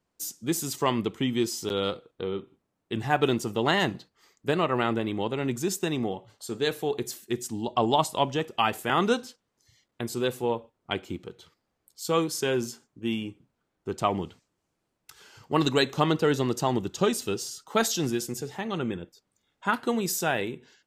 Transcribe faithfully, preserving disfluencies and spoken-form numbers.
this is from the previous uh, uh, inhabitants of the land. They're not around anymore. They don't exist anymore. So therefore, it's it's a lost object. I found it, and so therefore I keep it. So says the the Talmud. One of the great commentaries on the Talmud, the Tosfos, questions this and says, "Hang on a minute. How can we say